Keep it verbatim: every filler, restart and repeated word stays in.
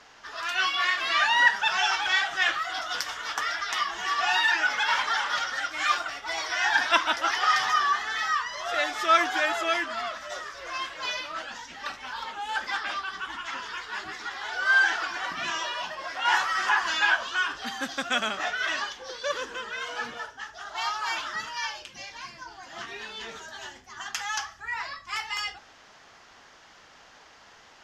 Censored, censored.